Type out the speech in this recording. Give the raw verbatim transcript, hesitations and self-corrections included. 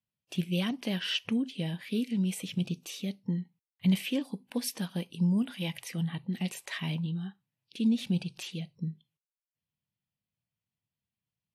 die während der Studie regelmäßig meditierten, eine viel robustere Immunreaktion hatten als Teilnehmer, die nicht meditierten.